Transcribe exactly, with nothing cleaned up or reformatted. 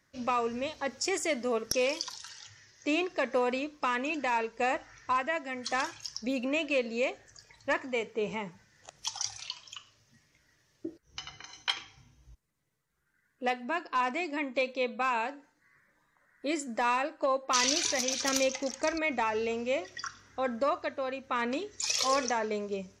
Bowl में अच्छे से धो के तीन कटोरी पानी डालकर आधा घंटा भीगने के लिए रख देते हैं। लगभग आधे घंटे के बाद इस दाल को पानी सहित हम एक कुकर में डाल लेंगे और दो कटोरी पानी और डालेंगे।